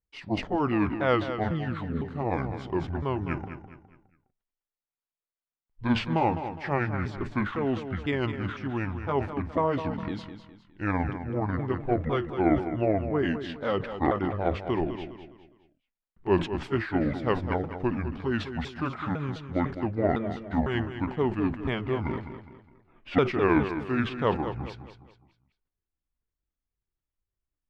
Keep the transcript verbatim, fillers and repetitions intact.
reported as unusual kinds of pneumonia. This month, Chinese officials began issuing health advisories and warning the public of long waits at crowded hospitals. But officials have not put in place restrictions like the ones during the COVID pandemic, such as face coverings.